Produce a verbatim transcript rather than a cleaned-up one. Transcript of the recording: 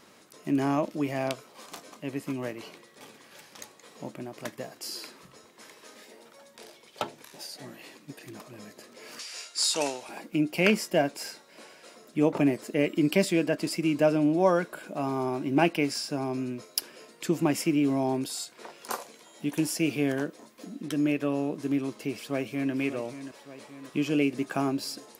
And now we have everything ready. Open up like that. Sorry, let me clean up a little bit. So, in case that you open it, in case you, that your C D doesn't work, uh, in my case, um, two of my C D ROMs, you can see here the middle, the middle teeth right here in the middle. Usually it becomes